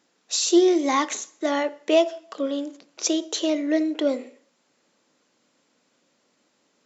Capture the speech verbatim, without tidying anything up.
She likes the big green city London.